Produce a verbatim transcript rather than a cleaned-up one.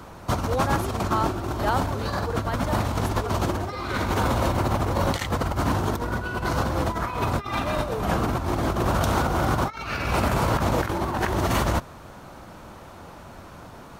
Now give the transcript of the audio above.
மோனா சின்ஹா, லாகூரில் ஒரு பஞ்சாபி கிறிஸ்தவ